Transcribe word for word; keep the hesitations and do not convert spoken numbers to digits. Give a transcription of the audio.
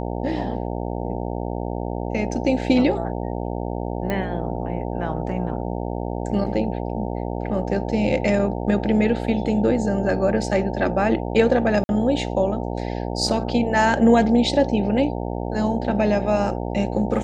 É, tu tem filho? Não, é- não, não tem não. Tu não tem filho? Pronto, eu tenho. É, o meu primeiro filho tem dois anos agora, eu saí do trabalho. Eu trabalhava numa escola, só que na, no administrativo, né? Não trabalhava é, como